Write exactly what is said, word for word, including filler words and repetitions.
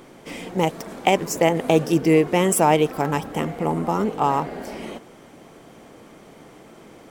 Mert ebben egy időben zajlik a nagy templomban a